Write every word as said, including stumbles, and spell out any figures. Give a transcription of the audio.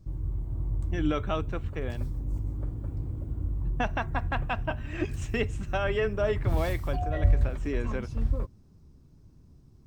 El Lockout of Heaven. Sí, estaba viendo ahí como, eh, ¿cuál será la que está? Sí, es cierto.